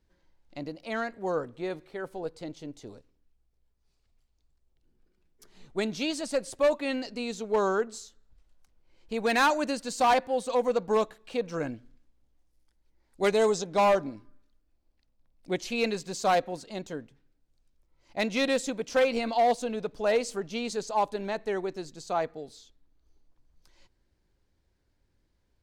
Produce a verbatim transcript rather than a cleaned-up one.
and inerrant word. Give careful attention to it. When Jesus had spoken these words, he went out with his disciples over the brook Kidron, where there was a garden, which he and his disciples entered. And Judas, who betrayed him, also knew the place, for Jesus often met there with his disciples.